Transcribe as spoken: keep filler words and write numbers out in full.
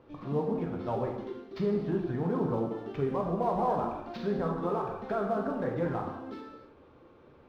喝会很到位，坚持使用六周，嘴巴不冒泡了，吃香喝辣，干饭更得劲了。